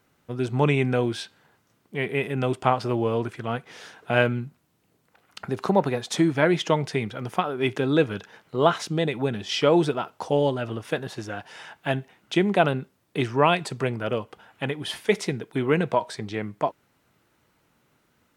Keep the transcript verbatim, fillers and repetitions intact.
Well, there's money in those in those parts of the world, if you like. Um, they've come up against two very strong teams, and the fact that they've delivered last-minute winners shows that that core level of fitness is there. And Jim Gannon is right to bring that up, and it was fitting that we were in a boxing gym. Bo-